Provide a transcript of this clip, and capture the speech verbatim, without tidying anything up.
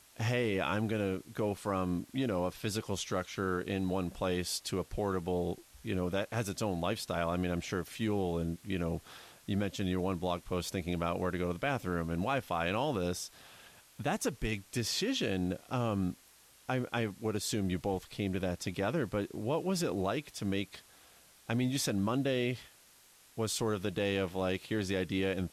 hey, I'm going to go from, you know, a physical structure in one place to a portable, you know, that has its own lifestyle. I mean, I'm sure fuel and, you know, you mentioned in your one blog post thinking about where to go to the bathroom and Wi-Fi and all this. That's a big decision. Um, I, I would assume you both came to that together, but what was it like to make, I mean, you said Monday was sort of the day of like, here's the idea, and